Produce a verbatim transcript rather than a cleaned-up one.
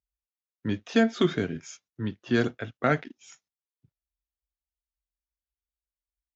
Mi tiel suferis, mi tiel elpagis.